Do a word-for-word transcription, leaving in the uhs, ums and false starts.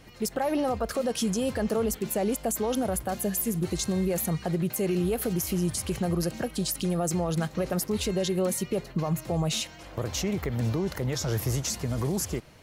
Без правильного подхода к еде и контроля специалиста сложно расстаться с избыточным весом, а добиться рельефа без физических нагрузок практически невозможно. В этом случае даже велосипед вам в помощь. Врачи рекомендуют, конечно же, физические нагрузки.